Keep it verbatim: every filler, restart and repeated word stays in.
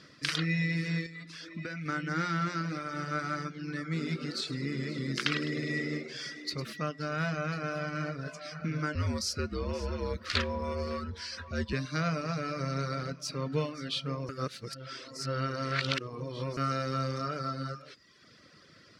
به منم نمیگی چیزی، تو فقط منو صدا کن اگه حتی با اشارت زرد